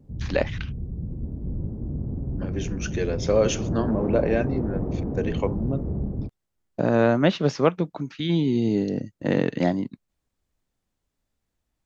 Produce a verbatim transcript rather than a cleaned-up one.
في الاخر. مفيش مشكلة سواء شفناهم أو لأ، يعني في التاريخ عموما. آه ماشي، بس برضو يكون في آه يعني